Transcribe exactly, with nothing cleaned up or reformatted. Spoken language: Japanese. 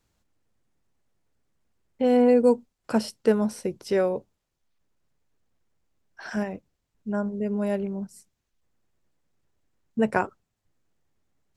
英語化してます、一応。はい。何でもやります。なんか、